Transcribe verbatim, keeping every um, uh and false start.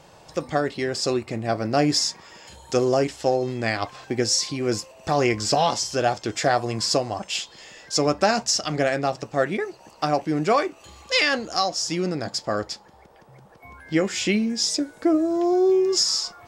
the part here so he can have a nice, delightful nap, because he was probably exhausted after traveling so much. So with that, I'm going to end off the part here. I hope you enjoyed, and I'll see you in the next part. Yoshi Circles!